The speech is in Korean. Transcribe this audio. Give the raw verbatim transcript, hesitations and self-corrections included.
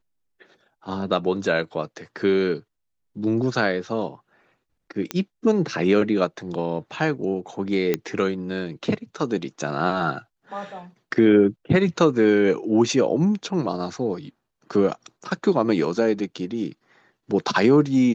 아, 나 뭔지 알 것 같아. 그 문구사에서 그 이쁜 다이어리 같은 거 팔고 거기에 들어있는 캐릭터들 있잖아. 맞아. 그 캐릭터들 옷이 엄청 많아서 이- 그 학교 가면 여자애들끼리 뭐 다이어리